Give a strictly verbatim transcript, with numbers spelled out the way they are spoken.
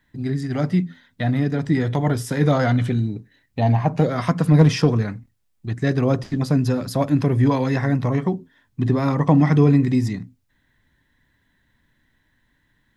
انجليزي دلوقتي. يعني هي دلوقتي يعتبر السائده يعني في ال... يعني حتى حتى في مجال الشغل يعني. بتلاقي دلوقتي مثلا ز- سواء انترفيو او اي حاجه انت رايحه، بتبقى رقم واحد هو الانجليزي يعني.